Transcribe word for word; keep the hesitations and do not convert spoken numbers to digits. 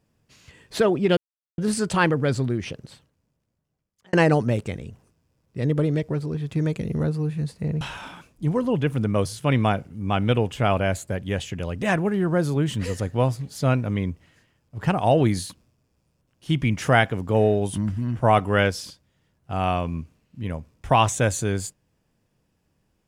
So, you know, this is a time of resolutions. And I don't make any. Did anybody make resolutions? Do you make any resolutions, Danny? Yeah, we're a little different than most. It's funny, my, my middle child asked that yesterday, like, Dad, what are your resolutions? I was like, well, son, I mean, I'm kind of always keeping track of goals, mm-hmm. progress, um, you know, processes.